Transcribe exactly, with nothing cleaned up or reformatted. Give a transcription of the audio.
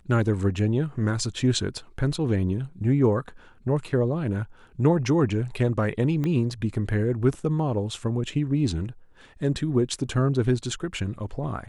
Neither Virginia, Massachusetts, Pennsylvania, New York, North Carolina, nor Georgia can by any means be compared with the models from which he reasoned, and to which the terms of his description apply.